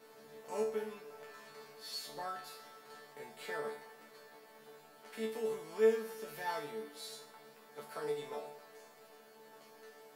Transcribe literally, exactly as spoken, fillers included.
Open, smart, and caring. People who live the values of Carnegie Mellon.